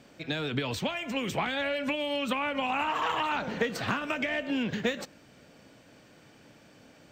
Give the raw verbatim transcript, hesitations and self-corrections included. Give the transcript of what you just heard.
Now they'll be all swine flu, swine flu, swine flu. Ah! It's Hamageddon. It's